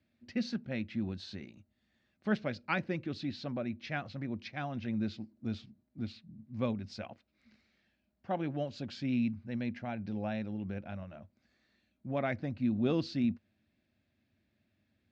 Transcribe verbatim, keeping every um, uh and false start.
anticipate you would see. First place, I think you'll see somebody, some people challenging this this this vote itself. Probably won't succeed. They may try to delay it a little bit. I don't know. What I think you will see